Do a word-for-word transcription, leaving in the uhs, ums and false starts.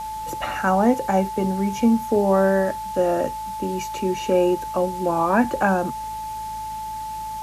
This palette, I've been reaching for the these two shades a lot. Um,